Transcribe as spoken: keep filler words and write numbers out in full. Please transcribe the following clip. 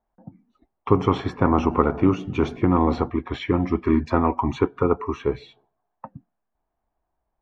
Tots els sistemes operatius gestionen les aplicacions utilitzant el concepte de procés.